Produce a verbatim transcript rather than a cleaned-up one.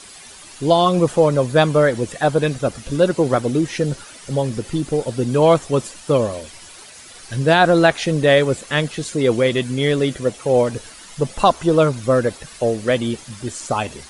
Long before November, it was evident that the political revolution among the people of the North was thorough, and that election day was anxiously awaited merely to record the popular verdict already decided.